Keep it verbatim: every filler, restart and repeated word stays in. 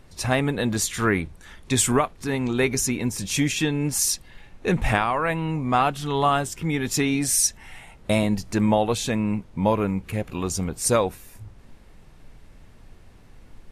entertainment industry, disrupting legacy institutions, empowering marginalised communities, and demolishing modern capitalism itself.